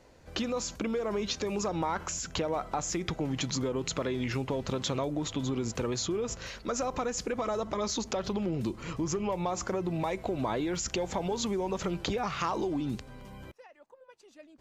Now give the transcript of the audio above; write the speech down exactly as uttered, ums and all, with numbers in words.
Aqui nós primeiramente temos a Max, que ela aceita o convite dos garotos para irem junto ao tradicional Gostosuras e Travessuras, mas ela parece preparada para assustar todo mundo, usando uma máscara do Michael Myers, que é o famoso vilão da franquia Halloween.